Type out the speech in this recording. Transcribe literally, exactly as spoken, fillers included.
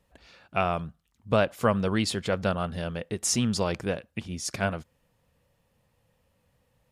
Um, but from the research I've done on him, it, it seems like that he's kind of